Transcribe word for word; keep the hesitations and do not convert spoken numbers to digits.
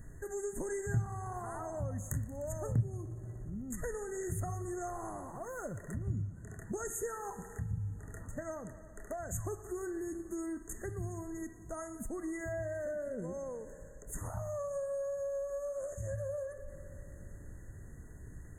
무슨 소리냐? 아이고, 음. 캐논이 이상합니다. 아, 음. 뭐시여? 캐논, 석글님들 캐논이 딴 소리에 어.